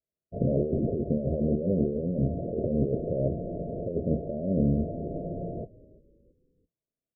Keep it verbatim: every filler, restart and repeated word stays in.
And I was taking a home again and I was just uh, taking time and